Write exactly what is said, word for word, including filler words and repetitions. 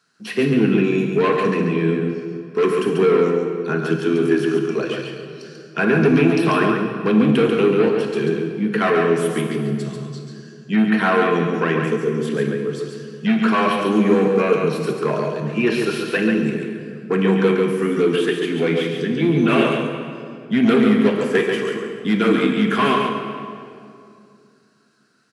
genuinely working in you, both to will and to do of his good pleasure. And in the meantime, when you don't know what to do, you carry on speaking in tongues. You carry on praying for those laborers. You cast all your burdens to God, and he is sustaining you when you're going through those situations. And you know, you know you've got the victory. You know you, you can't